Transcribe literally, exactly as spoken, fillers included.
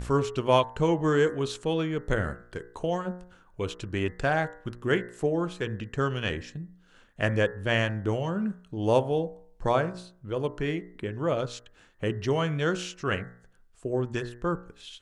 first of October, it was fully apparent that Corinth was to be attacked with great force and determination, and that Van Dorn, Lovell, Price, Villepigue, and Rust had joined their strength for this purpose.